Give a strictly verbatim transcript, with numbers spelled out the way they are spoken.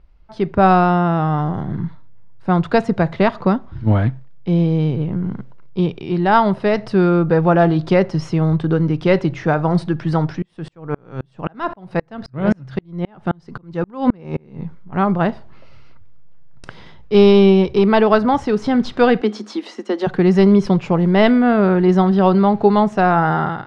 qui est pas... Enfin, en tout cas, c'est pas clair, quoi. Ouais. Et... Et, et là, en fait, euh, ben voilà, les quêtes, c'est on te donne des quêtes et tu avances de plus en plus sur, le, sur la map, en fait. Hein, parce que ouais. là, c'est très linéaire. Enfin, c'est comme Diablo, mais voilà, bref. Et, et malheureusement, c'est aussi un petit peu répétitif. C'est-à-dire que les ennemis sont toujours les mêmes. Euh, les environnements commencent à,